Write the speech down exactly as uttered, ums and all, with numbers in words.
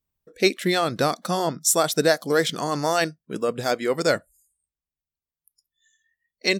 Patreon.com slash The Declaration Online. We'd love to have you over there. In